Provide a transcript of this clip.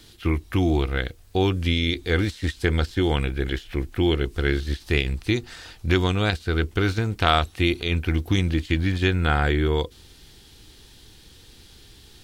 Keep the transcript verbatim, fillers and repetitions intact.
strutture o di risistemazione delle strutture preesistenti devono essere presentati entro il quindici di gennaio